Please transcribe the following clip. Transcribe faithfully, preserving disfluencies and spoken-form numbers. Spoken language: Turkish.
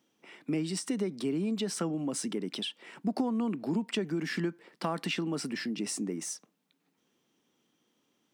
Mecliste de gereğince savunması gerekir. Bu konunun grupça görüşülüp tartışılması düşüncesindeyiz.